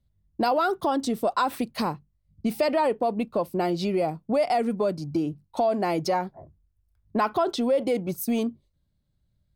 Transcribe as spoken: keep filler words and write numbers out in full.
Na one country for Africa, the Federal Republic of Nigeria, wey everybody dey call Naija. Na country wey dey between